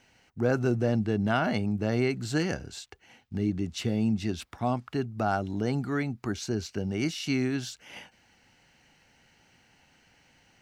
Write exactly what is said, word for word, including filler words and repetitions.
rather than denying they exist. Needed change is prompted by lingering, persistent issues